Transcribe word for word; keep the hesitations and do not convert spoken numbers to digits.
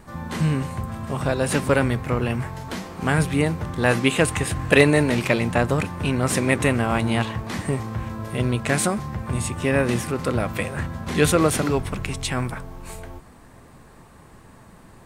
Hmm, ojalá ese fuera mi problema. Más bien, las viejas que prenden el calentador y no se meten a bañar. En mi caso, ni siquiera disfruto la peda. Yo solo salgo porque es chamba.